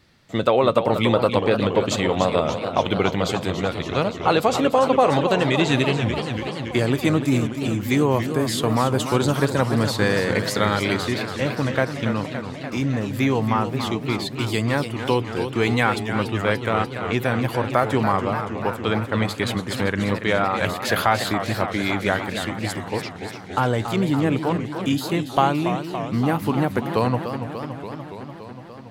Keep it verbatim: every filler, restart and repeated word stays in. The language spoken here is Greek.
μετά όλα τα προβλήματα τα οποία αντιμετώπισε η ομάδα από την προετοιμασία της μέχρι και τώρα. Αλλά η φάση είναι πάνω να το πάρουμε. Οπότε είναι μυρίζει, δεν είναι μυρίζει. Η αλήθεια είναι ότι οι δύο αυτές τις ομάδες, χωρίς να χρειάζεται να πούμε σε έξτρα αναλύσεις, έχουν κάτι κοινό. Είναι δύο ομάδες οι οποίες η γενιά του τότε, του εννιά, ας πούμε, του δέκα, ήταν μια χορτάτη ομάδα. Που αυτό δεν έχει καμία σχέση με τη σημερινή, η οποία έχει ξεχάσει τι θα πει η διάκριση, δυστυχώς. Αλλά εκείνη η γενιά λοιπόν είχε πάλι μια φουρνιά παικτών.